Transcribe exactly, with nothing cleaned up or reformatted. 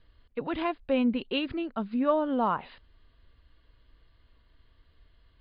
It would have been the evening of your life.